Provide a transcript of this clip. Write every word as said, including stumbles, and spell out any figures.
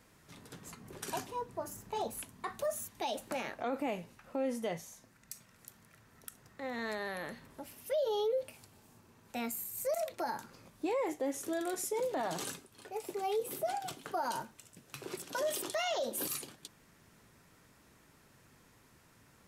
I can't put space. I put space now. Okay, who is this? Uh, I think that's Simba. Yes, that's little Simba. That's like Simba. Put space.